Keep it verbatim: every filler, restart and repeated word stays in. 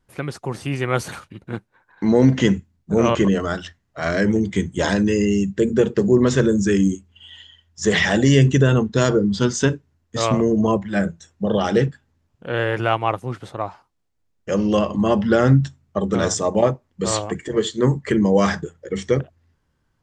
افلام سكورسيزي مثلا. ممكن ممكن اه. يا معلم. اي ممكن يعني تقدر تقول مثلا زي زي حاليا كده انا متابع مسلسل اه. اسمه ما بلاند، مر عليك؟ آه، لا ما اعرفوش بصراحة. يلا ما بلاند، ارض اه. العصابات، بس اه. بتكتبها شنو كلمة واحدة، عرفتها؟